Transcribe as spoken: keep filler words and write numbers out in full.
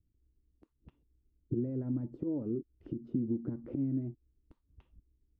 Lela macol kicibo kakene.